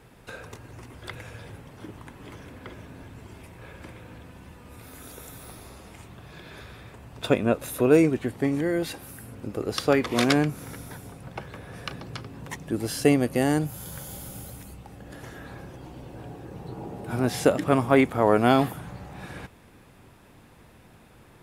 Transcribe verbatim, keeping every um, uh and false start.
Tighten up fully with your fingers and put the side one in. Do the same again. I'm going to set up on high power now.